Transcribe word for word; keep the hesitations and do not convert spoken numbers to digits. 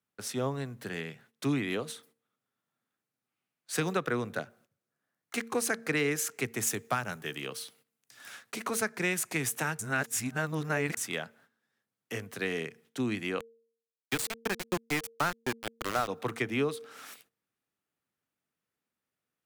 relación entre tú y Dios? Segunda pregunta, ¿qué cosa crees que te separan de Dios? ¿Qué cosa crees que está haciendo una herencia entre tú y Dios? Yo siempre digo que es más de nuestro lado, porque Dios